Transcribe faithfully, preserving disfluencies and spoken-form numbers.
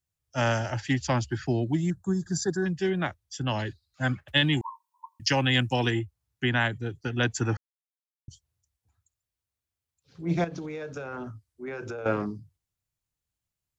uh, a few times before. Were you were you considering doing that tonight? Um, anyway, Johnny and Bolly being out that, that led to the. We had we had uh, we had um,